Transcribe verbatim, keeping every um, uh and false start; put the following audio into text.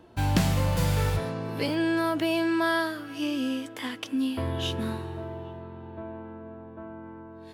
Він обіймав її так ніжно.